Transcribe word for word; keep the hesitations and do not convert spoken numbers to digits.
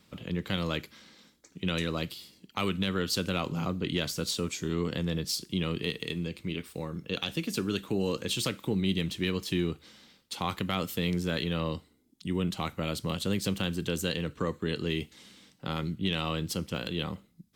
and you're kind of like, you know, you're like, I would never have said that out loud, but yes, that's so true. And then it's, you know, in the comedic form, I think it's a really cool, it's just like a cool medium to be able to talk about things that, you know, you wouldn't talk about as much. I think sometimes it does that inappropriately, um, you know, and sometimes, you know,